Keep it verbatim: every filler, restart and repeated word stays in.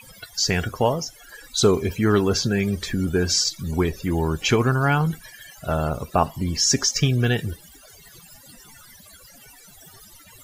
Santa Claus. So if you're listening to this with your children around, uh, about the sixteen minute